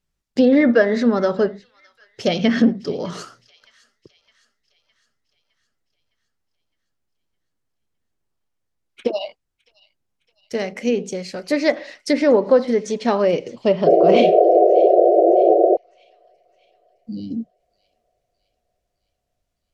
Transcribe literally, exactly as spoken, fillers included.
比日本什么的会便宜很多。对，可以接受，就是就是我过去的机票会会很贵。嗯，